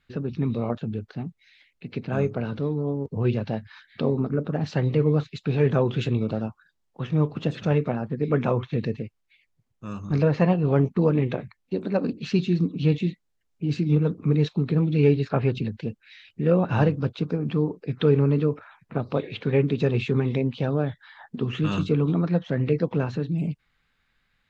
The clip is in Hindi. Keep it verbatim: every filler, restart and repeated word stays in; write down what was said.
सब इतने ब्रॉड सब्जेक्ट्स हैं कि कितना भी हाँ पढ़ा दो वो हो ही जाता है. तो मतलब पता है संडे को बस स्पेशल डाउट सेशन ही होता था. उसमें वो कुछ एक्स्ट्रा नहीं पढ़ाते थे बट डाउट्स लेते थे. हाँ हाँ मतलब ऐसा ना कि वन टू वन इंटर ये मतलब इसी चीज ये चीज इसी मतलब मेरे स्कूल की ना मुझे यही चीज काफी अच्छी लगती है. जो हर एक हाँ बच्चे पे जो एक तो इन्होंने जो proper student teacher ratio maintain किया हुआ है. दूसरी हाँ चीज ये लोग ना मतलब संडे को क्लासेस में